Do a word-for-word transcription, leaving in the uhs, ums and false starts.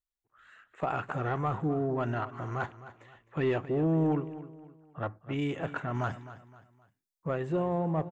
فأكرمه ونعمه فيقول ربي أكرمن وإذا ما